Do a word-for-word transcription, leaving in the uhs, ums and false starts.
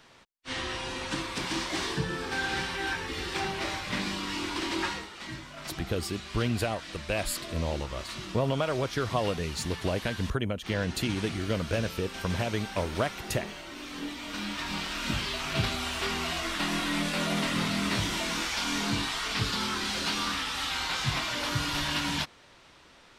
It's because it brings out the best in all of us. Well, no matter what your holidays look like, I can pretty much guarantee that you're going to benefit from having a RecTech.